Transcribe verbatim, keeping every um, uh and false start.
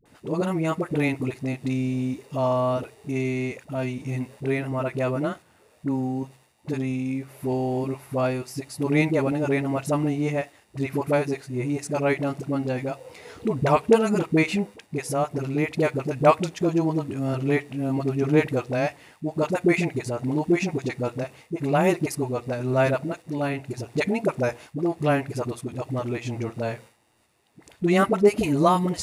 तो अगर हम यहाँ पर ट्रेन को लिखते हैं T R A I N, train हमारा क्या बना, to three four five six, तो रेन क्या बनेगा, रेन हमारे सामने ये है थ्री फोर फाइव सिक्स, यही इसका राइट आंसर बन जाएगा। तो डॉक्टर अगर पेशेंट के साथ रिलेट क्या करता है, डॉक्टर का जो मतलब रिलेट मतलब जो रिलेट करता है वो करता है पेशेंट के साथ, मतलब पेशेंट को चेक करता है। एक लायर किसको करता है, लायर अपना क्लाइंट के साथ चेक नहीं करता है, मतलब क्लाइंट के साथ उसको अपना रिलेशन जोड़ता है। तो यहाँ पर देखिए लॉ